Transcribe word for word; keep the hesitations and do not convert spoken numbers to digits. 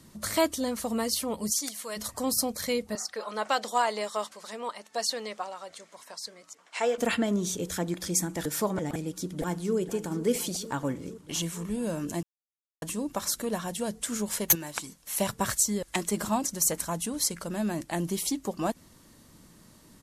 traite l'information aussi, il faut être concentré parce qu'on n'a pas droit à l'erreur pour vraiment être passionné par la radio pour faire ce métier. Hayat Rahmani est traductrice inter de forme et l'équipe de radio était un défi à relever. J'ai voulu euh, radio parce que la radio a toujours fait de ma vie. Faire partie intégrante de cette radio, c'est quand même un, un défi pour moi.